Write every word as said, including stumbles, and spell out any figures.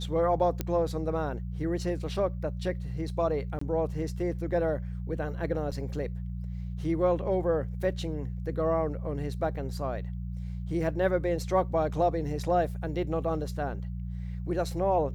were about to close on the man, he received a shock that checked his body and brought his teeth together with an agonizing clip. He whirled over, fetching the ground on his back and side. He had never been struck by a club in his life and did not understand. With a snarl,